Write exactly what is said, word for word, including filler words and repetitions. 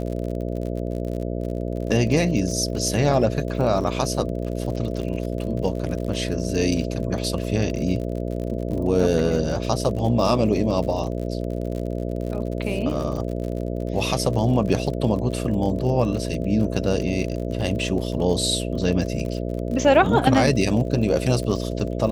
آه، جايز، بس هي على فكرة على حسب فترة الخطوبة كانت ماشية ازاي، كان بيحصل فيها ايه، اوكي. وحسب هم عملوا ايه مع بعض. ف... اوكي. وحسب هم بيحطوا مجهود في الموضوع ولا سايبينه كده ايه، هيمشي وخلاص وزي ما تيجي. بصراحة وممكن انا عادي، يعني ممكن يبقى في ناس بتتخطب